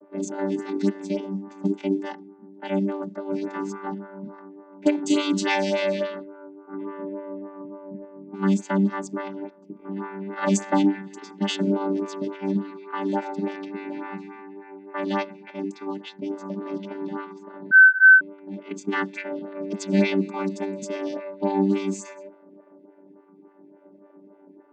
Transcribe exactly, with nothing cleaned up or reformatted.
visualizzazione contenta para no autorizar que D J my son has my heart. I spend special moments with him. I love to make him laugh. I like him to watch things that make him laugh. It's natural. It's very important to always